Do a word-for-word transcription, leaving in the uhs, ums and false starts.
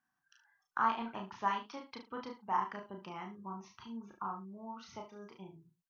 I am excited to put it back up again once things are more settled in.